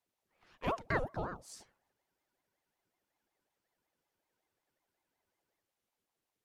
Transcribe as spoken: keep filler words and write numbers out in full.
and uncles.